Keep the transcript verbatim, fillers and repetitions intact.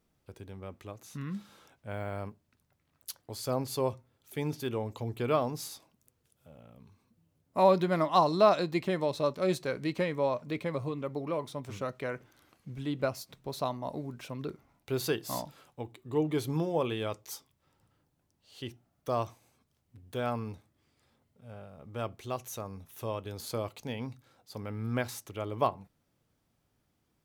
till din webbplats. Mm. Eh, och sen så finns det ju då en konkurrens. Eh, ja, du menar alla, det kan ju vara så att, ja just det, vi kan ju vara, det kan ju vara hundra bolag som mm. försöker bli bäst på samma ord som du. Precis. Ja. Och Googles mål är att hitta den eh, webbplatsen för din sökning som är mest relevant.